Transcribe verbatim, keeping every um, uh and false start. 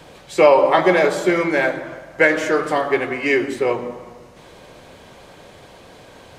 So I'm going to assume that bench shirts aren't going to be used. So